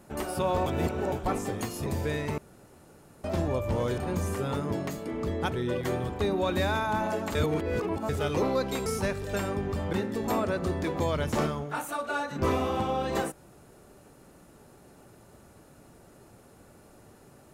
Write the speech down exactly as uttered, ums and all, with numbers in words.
Só com paciência vem tua voz, canção, a brilho no teu olhar. É o a lua que sertão, vento mora no teu coração. A saudade dói.